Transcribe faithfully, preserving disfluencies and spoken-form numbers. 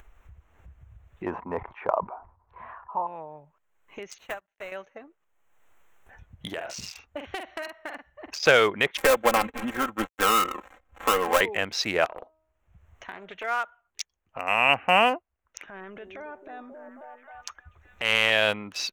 is Nick Chubb. Oh, his Chubb failed him? Yes. So, Nick Chubb went on injured reserve for the right M C L. Time to drop. Uh-huh. Time to drop him. And